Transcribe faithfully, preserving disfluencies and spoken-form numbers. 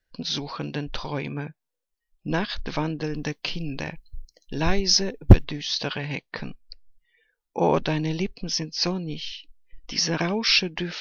suchenden Träume, nachtwandelnde Kinder, leise über düstere Hecken. Oh, deine Lippen sind sonnig, diese Rauschedüfte